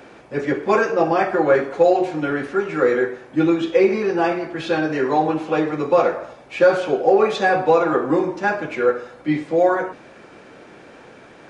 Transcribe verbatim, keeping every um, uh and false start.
If you put it in the microwave cold from the refrigerator, you lose eighty to ninety percent of the aroma and flavor of the butter. Chefs will always have butter at room temperature before